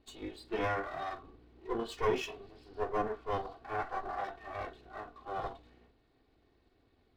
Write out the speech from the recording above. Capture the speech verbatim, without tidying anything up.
to use their um, illustrations. This is a wonderful app on the iPad uh, called